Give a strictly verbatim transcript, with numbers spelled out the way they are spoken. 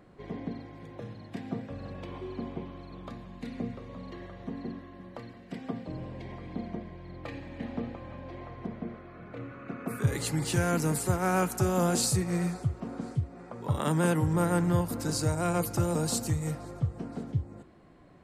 فکر میکردم فرق داشتی، با همه رو من نقطه ضعف داشتی.